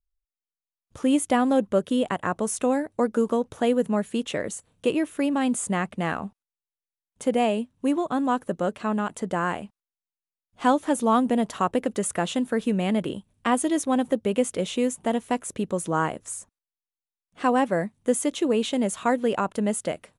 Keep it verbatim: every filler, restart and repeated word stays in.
Please download Bookey at Apple Store or Google Play with more features. Get your free mind snack now. Today, we will unlock the book How Not to Die. Health has long been a topic of discussion for humanity, as it is one of the biggest issues that affects people's lives. However, the situation is hardly optimistic.